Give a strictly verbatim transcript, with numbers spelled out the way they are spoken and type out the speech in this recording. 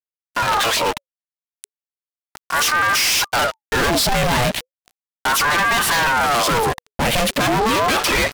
Say like, I